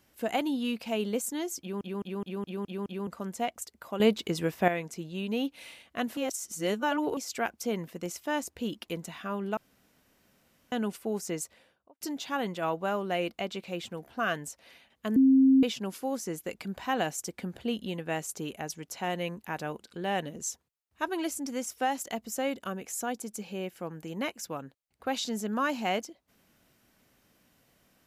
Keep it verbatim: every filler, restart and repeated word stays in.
For any U K listeners, your your your your your your your context, college is referring to uni, and for yes, they're all strapped in for this first peek into how external forces often challenge our well-laid educational plans and the educational forces that compel us to complete university as returning adult learners. Having listened to this first episode, I'm excited to hear from the next one. Questions in my head.